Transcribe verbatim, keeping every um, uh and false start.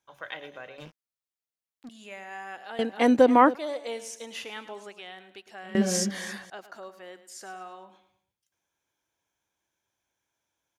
for anybody. Yeah, and, and the market is in shambles again because mm-hmm. of COVID, so